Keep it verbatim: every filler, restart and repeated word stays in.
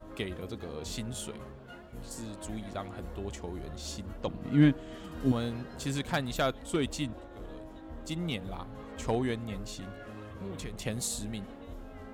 给的这个薪水是足以让很多球员心动的。因为我们其实看一下最近今年啦，球员年薪目前前十名